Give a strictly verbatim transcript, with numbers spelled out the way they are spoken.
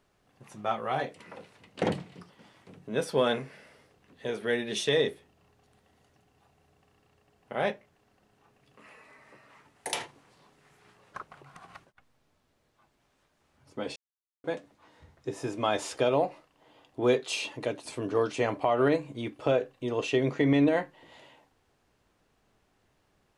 That's about right. And this one is ready to shave. Alright. That's my shave. This is my scuttle, which I got this from Georgetown Pottery. You put your little shaving cream in there,